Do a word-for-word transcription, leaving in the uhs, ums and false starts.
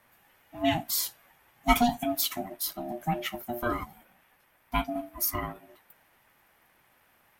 Mutes little instruments in the branch of the vine, deadening the sound.